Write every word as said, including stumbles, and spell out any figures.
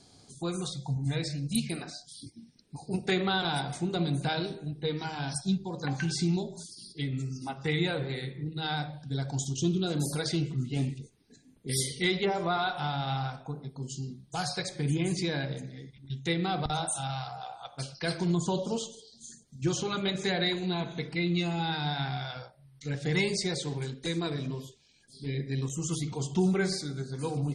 pueblos y comunidades indígenas. Un tema fundamental, un tema importantísimo en materia de, una, de la construcción de una democracia incluyente. Eh, ella va a, con, con su vasta experiencia en el tema, va a, a platicar con nosotros. Yo solamente haré una pequeña referencia sobre el tema de los, de, de los usos y costumbres, desde luego muy